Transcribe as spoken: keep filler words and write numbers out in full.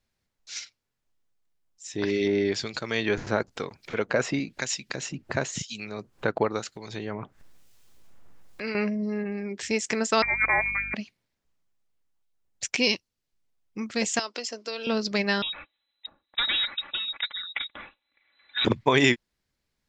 Sí, es un camello, exacto. Pero casi, casi, casi, casi no te acuerdas cómo se llama. Mm, sí, es que no estaba. Es que estaba pensando en los venados. Oye,